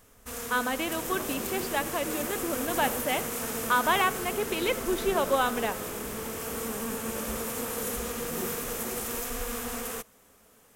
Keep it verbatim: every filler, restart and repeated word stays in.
আমাদের ওপর বিশ্বাস রাখার জন্য ধন্যবাদ স্যার। আবার আপনাকে পেলে খুশি হব আমরা।